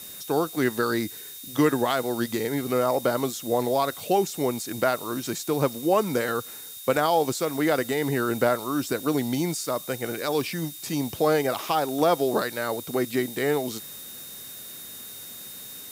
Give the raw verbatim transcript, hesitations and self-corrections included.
historically a very good rivalry game, even though Alabama's won a lot of close ones in Baton Rouge. They still have won there. But now all of a sudden we got a game here in Baton Rouge that really means something, and an L S U team playing at a high level right now with the way Jayden Daniels is